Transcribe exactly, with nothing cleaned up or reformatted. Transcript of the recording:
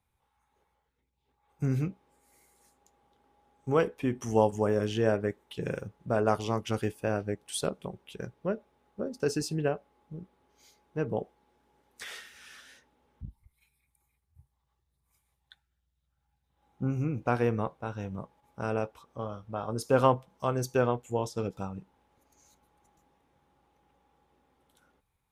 Mhm. Ouais, puis pouvoir voyager avec euh, ben, l'argent que j'aurais fait avec tout ça. Donc, euh, ouais, ouais, c'est assez similaire. Ouais. Mais bon. Mhm, pareillement, pareillement. À la, pr- ah, ben, en espérant, en espérant pouvoir se reparler.